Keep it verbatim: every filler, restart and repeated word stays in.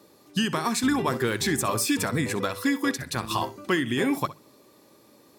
一百二十六万个制造虚假内容的黑灰产账号被连环。